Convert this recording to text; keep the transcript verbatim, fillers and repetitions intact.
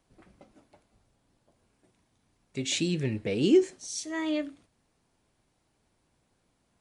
Did she even bathe? Should I have...